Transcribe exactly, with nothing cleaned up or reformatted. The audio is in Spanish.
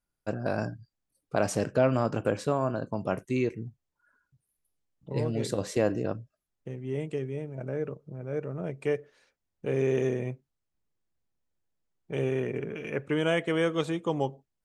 para, para acercarnos a otras personas, compartirlo. Es Oh, muy qué, social, digamos. qué bien, qué bien, me alegro, me alegro, ¿no? Es que eh, eh, es primera vez que veo algo así como